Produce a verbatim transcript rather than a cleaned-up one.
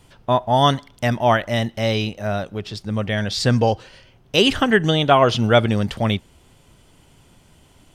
uh, on mRNA, uh, which is the Moderna symbol. eight hundred million dollars in revenue in twenty